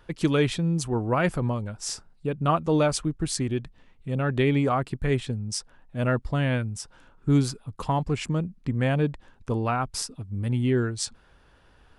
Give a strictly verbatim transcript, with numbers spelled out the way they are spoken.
Speculations were rife among us, yet not the less we proceeded in our daily occupations and our plans, whose accomplishment demanded the lapse of many years.